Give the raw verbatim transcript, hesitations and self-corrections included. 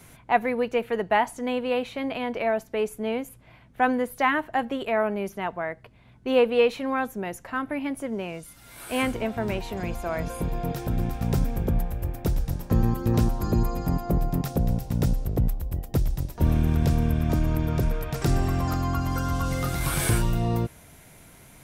Every weekday for the best in aviation and aerospace news from the staff of the Aero News Network, the aviation world's most comprehensive news and information resource.